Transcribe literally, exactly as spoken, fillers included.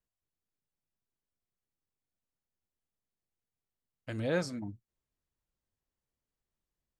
É mesmo?